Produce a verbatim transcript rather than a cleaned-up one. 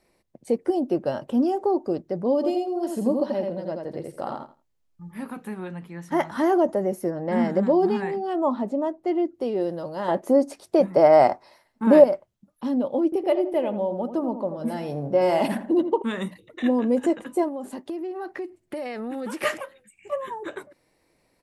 チェックインっていうか、ケニア航空ってボーディングがすごく早くなかったですか？早かったような気がしは、ます。早かったですようね。で、んボーディングん、はい。がもう始まってるっていうのが通知来てはい。て、はい。で、あの、置いてかれたらもう元も子もないんで、あのはい。もうめちゃくちゃもう叫びまくって、もう時間がない